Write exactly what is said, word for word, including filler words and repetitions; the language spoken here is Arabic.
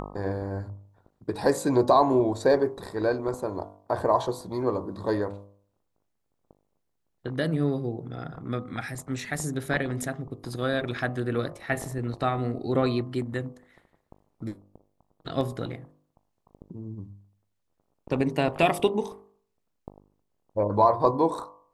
آه، بتحس ان طعمه ثابت خلال مثلا اخر عشر سنين ولا بيتغير؟ صدقني هو هو ما ما ما حس مش حاسس بفرق من ساعة ما كنت صغير لحد دلوقتي. حاسس إن طعمه قريب جدا، أفضل يعني. مم. طب أنت بتعرف تطبخ؟ آه، بعرف اطبخ.